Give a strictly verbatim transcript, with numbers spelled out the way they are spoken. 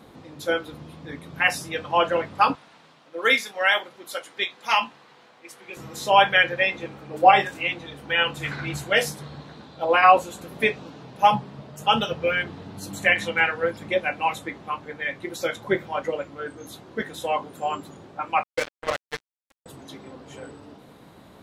in terms of the capacity of the hydraulic pump. And the reason we're able to put such a big pump is because of the side-mounted engine, and the way that the engine is mounted east-west allows us to fit the pump under the boom, a substantial amount of room to get that nice big pump in there, give us those quick hydraulic movements, quicker cycle times, and much better.